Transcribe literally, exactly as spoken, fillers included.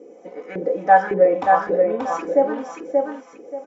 It, it doesn't very fast. Maybe six, seven, six, seven, six, seven.